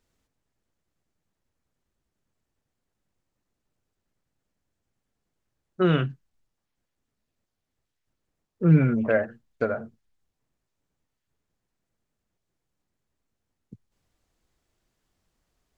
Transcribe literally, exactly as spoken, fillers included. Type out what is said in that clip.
嗯嗯，对，是的。